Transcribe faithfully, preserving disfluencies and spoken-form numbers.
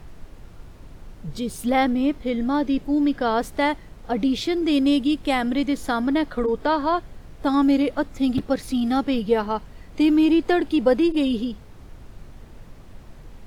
जिसलै में फिल्मा दी भूमिका आस्तै आडीशन देने गी कैमरे दे सामनै खड़ोता हा तां मेरे हत्थें गी परसीना पेई गेआ हा ते मेरी धड़की बधी गेई ही।